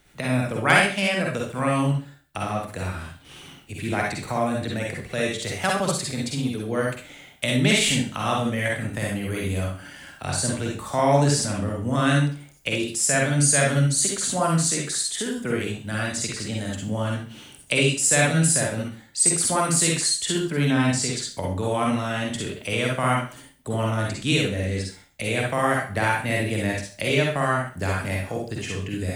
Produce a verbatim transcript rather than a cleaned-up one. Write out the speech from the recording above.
down at the right hand of the throne of God. If you'd like to call in to make a pledge to help us to continue the work and mission of American Family Radio, uh, simply call this number, one eight seven seven, six one six, two three nine six. Again, that's one eight seven seven, six one six, two three nine six, or go online to A F R, go online to give, that is A F R dot net. Again, that's A F R dot net. Hope that you'll do that.